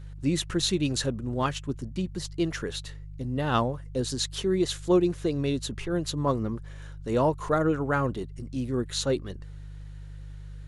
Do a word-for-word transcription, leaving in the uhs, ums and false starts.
These proceedings had been watched with the deepest interest, and now, as this curious floating thing made its appearance among them, they all crowded around it in eager excitement.